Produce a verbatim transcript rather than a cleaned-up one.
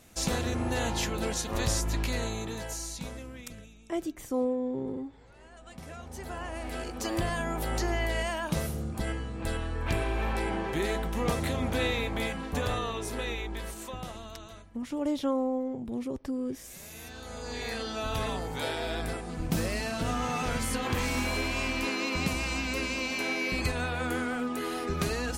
Addiction. Bonjour les gens, bonjour tous.